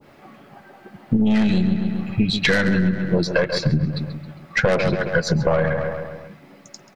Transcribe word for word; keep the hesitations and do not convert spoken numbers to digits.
He, his German was excellent, trusted as a buyer.